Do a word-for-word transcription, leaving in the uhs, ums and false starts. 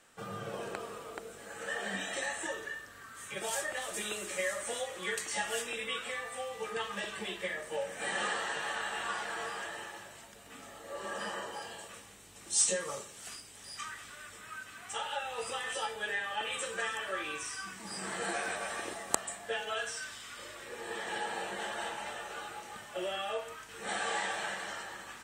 If I were not being careful, you're telling me to be careful would not make me careful. Stairwell. Uh-oh, flashlight went out. I need some batteries. Fellas? Hello?